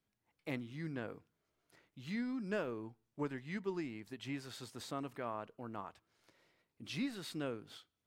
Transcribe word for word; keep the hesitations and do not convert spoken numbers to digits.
and you know. You know whether you believe that Jesus is the Son of God or not. And Jesus knows